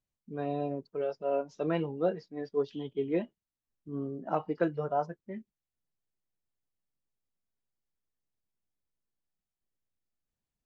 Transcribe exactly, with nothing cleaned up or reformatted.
मैं थोड़ा सा समय लूंगा इसमें सोचने के लिए। हम्म, आप विकल्प दोहरा सकते हैं?